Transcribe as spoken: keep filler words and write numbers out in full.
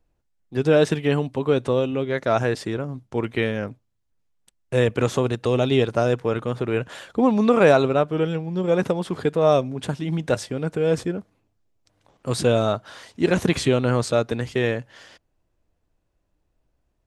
Yo te voy a decir que es un poco de todo lo que acabas de decir, ¿no? Porque, eh, pero sobre todo la libertad de poder construir, como el mundo real, ¿verdad? Pero en el mundo real estamos sujetos a muchas limitaciones, te voy a decir. O sea, y restricciones, o sea, tenés que